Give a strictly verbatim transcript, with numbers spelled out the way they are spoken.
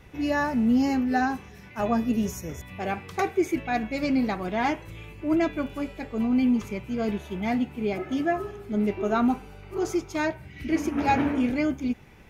lluvia, niebla, aguas grises. Para participar deben elaborar una propuesta con una iniciativa original y creativa donde podamos cosechar, reciclar y reutilizar.